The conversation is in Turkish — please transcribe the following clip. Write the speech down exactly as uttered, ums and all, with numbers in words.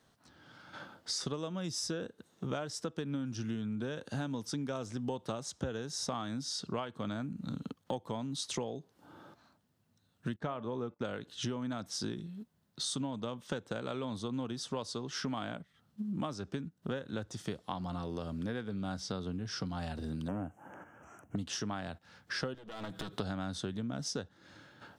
Sıralama ise Verstappen'in öncülüğünde Hamilton, Gasly, Bottas, Perez, Sainz, Raikkonen, Ocon, Stroll, Ricardo, Leclerc, Giovinazzi, Tsunoda, Vettel, Alonso, Norris, Russell, Schumacher, Mazepin ve Latifi. Aman Allah'ım, ne dedim ben size az önce? Schumacher dedim değil mi? Mick Schumacher. Şöyle bir anekdotu hemen söyleyeyim ben size.